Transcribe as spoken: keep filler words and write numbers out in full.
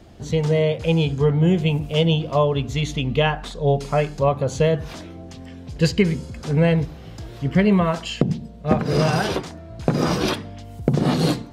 It's in there, any removing any old existing gaps or paint, like I said. Just give it, and then you pretty much, after that,